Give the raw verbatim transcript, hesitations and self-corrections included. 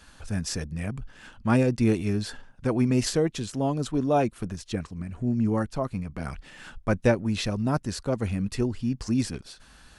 Then said Neb, "My idea is that we may search as long as we like for this gentleman whom you are talking about, but that we shall not discover him till he pleases."